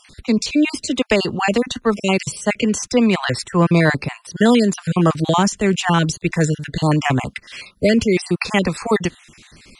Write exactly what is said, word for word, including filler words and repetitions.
continues to debate whether to provide a second stimulus to Americans, millions of whom have lost their jobs because of the pandemic. Renters who can't afford to